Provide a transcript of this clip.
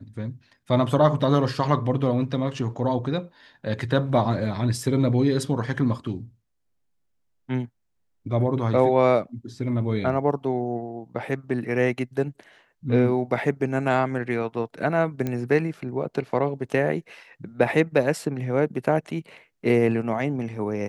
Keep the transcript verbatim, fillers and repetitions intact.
فاهم. فانا بصراحه كنت عايز ارشح لك برضو لو انت مالكش في القراءه وكده، آه، كتاب ع- عن السيره النبويه اسمه الرحيق المختوم. مم. ده برضو هيفيد هو في السيره النبويه انا يعني. برضو بحب القرايه جدا. أه، امم. وبحب ان انا اعمل رياضات. انا بالنسبه لي في الوقت الفراغ بتاعي بحب اقسم الهوايات بتاعتي أه، لنوعين من الهوايات.